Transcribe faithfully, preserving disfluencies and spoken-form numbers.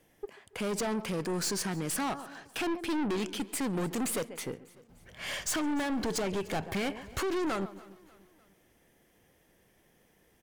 대전 대도수산에서 캠핑 밀키트 모듬 세트, 성남 도자기 카페 푸른 언